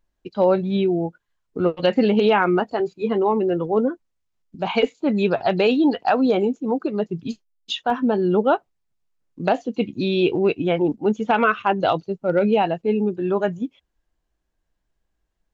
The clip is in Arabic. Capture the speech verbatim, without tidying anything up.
ايطالي و- واللغات اللي هي عامه فيها نوع من الغنى، بحس بيبقى باين قوي. يعني انت ممكن ما تبقيش فاهمه اللغه، بس تبقي و- يعني وانت سامعه حد او بتتفرجي على فيلم باللغه دي،